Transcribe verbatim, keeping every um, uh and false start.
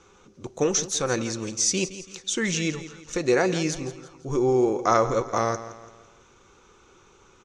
do constitucionalismo em si, surgiram o federalismo, o, a, a,